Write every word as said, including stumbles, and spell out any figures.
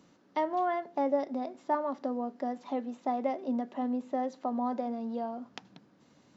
M O M added that some of the workers had resided in the premises for more than a year